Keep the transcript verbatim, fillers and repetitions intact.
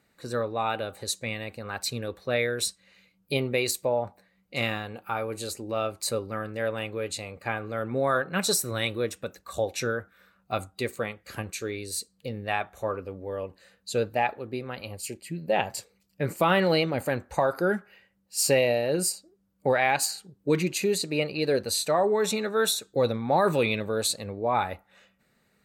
because there are a lot of Hispanic and Latino players in baseball. And I would just love to learn their language and kind of learn more, not just the language, but the culture of different countries in that part of the world. So that would be my answer to that. And finally, my friend Parker says or asks, would you choose to be in either the Star Wars universe or the Marvel universe, and why?